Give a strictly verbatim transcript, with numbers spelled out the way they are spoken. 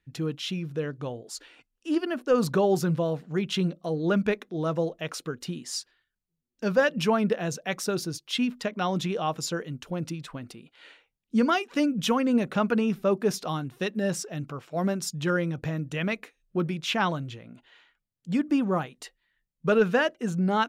to achieve their goals, even if those goals involve reaching Olympic-level expertise. Yvette joined as Exos' Chief Technology Officer in twenty twenty. You might think joining a company focused on fitness and performance during a pandemic would be challenging. You'd be right. But Yvette is not